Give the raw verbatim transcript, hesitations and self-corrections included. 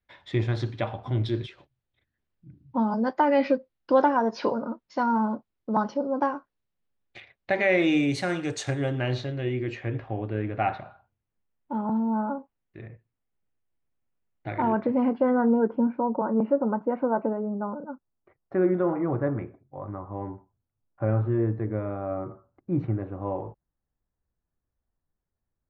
所以算是比较好控制的球。啊，那大概是多大的球呢？像网球那么大？大概像一个成人男生的一个拳头的一个大小，啊对，大概啊，就我之前还真的没有听说过。你是怎么接触到这个运动的呢？这个运动，因为我在美国，然后好像是这个疫情的时候，